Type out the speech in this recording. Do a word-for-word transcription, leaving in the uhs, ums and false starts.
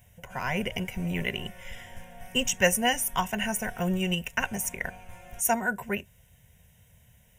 pride and community. Each business often has their own unique atmosphere. Some are great